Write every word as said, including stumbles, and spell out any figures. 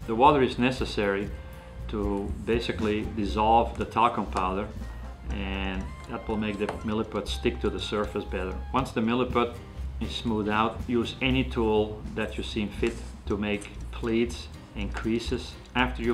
The water is necessary to basically dissolve the talcum powder, and that will make the milliput stick to the surface better. Once the milliput is smoothed out, use any tool that you see fit to make pleats and creases. After you